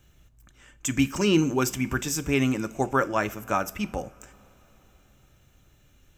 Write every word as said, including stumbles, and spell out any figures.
To be clean was to be participating in the corporate life of God's people.